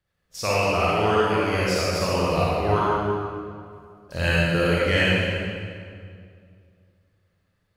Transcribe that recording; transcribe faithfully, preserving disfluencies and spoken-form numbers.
psalm dot org, W S M Solo dot org. And uh, again,